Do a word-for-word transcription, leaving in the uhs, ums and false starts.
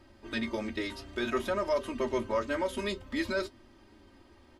կոմիտեից։ Պետրոսյանը վաթսուն տոկոս բաժնեմաս ունի, բիզնես